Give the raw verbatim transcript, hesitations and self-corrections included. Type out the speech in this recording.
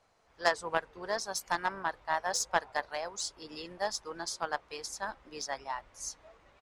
Les obertures estan emmarcades per carreus i llindes d'una sola peça bisellats.